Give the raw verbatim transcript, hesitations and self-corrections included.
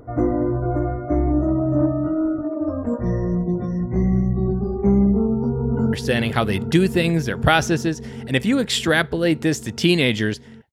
Understanding how they do things, their processes. And if you extrapolate this to teenagers,